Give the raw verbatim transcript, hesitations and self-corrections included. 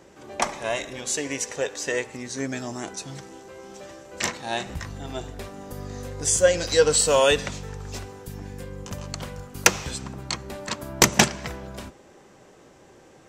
Okay, and you'll see these clips here. Can you zoom in on that, Tom? Okay, and the, the same at the other side. Just